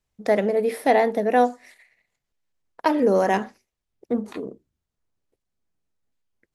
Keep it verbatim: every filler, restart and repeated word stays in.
un termine differente, però allora, mm,